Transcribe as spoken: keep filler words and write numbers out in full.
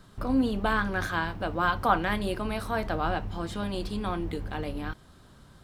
ก็มีบ้างนะคะแบบว่าก่อนหน้านี้ก็ไม่ค่อยแต่ว่าแบบพอช่วงนี้ที่นอนดึกอะไรเงี้ย